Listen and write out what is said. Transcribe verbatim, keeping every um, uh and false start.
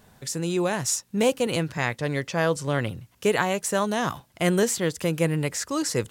in the U S Make an impact on your child's learning. Get I X L now. And listeners can get an exclusive